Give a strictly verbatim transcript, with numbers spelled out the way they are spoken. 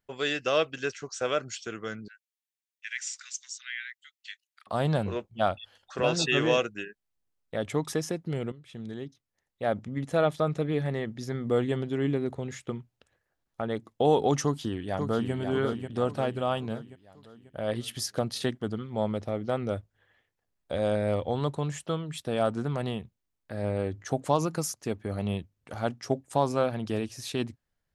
Huawei'yi daha bile çok sever müşteri bence. Gereksiz kasmasına gerek yok ki. Aynen. Orada Ya kural ben de şeyi tabii var diye. ya çok ses etmiyorum şimdilik. Ya bir bir taraftan tabii hani bizim bölge müdürüyle de konuştum. Hani o o çok iyi. Yani bölge müdürü dört aydır aynı. Ee, hiçbir sıkıntı çekmedim Muhammed abiden de. Ee, onunla konuştum işte ya dedim hani e, çok fazla kasıt yapıyor. Hani her çok fazla hani gereksiz şey